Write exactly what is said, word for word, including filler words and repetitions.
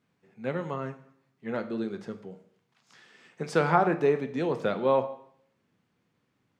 Never mind, you're not building the temple. And so how did David deal with that? Well,